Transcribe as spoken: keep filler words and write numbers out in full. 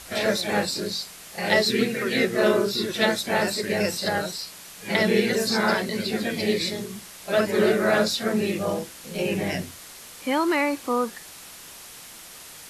trespasses, as we forgive those who trespass against us. And lead us not into temptation, but deliver us from evil. Amen. Hail Mary, full of